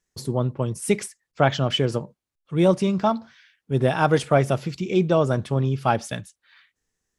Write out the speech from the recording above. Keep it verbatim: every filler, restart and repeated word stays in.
to one point six fraction of shares of Realty Income with an average price of fifty-eight dollars and twenty-five cents.